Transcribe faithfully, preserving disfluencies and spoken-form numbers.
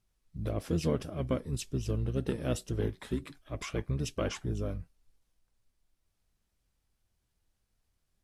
Dafür sollte aber insbesondere der Erste Weltkrieg abschreckendes Beispiel sein.